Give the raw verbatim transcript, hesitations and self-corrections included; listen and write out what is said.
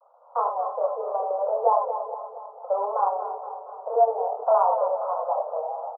อ่านหนังสือพิมพ์วันนี้หรือยังรู้ไหมเรื่องนี้กลายเป็นข่าวใหญ่ไปแล้ว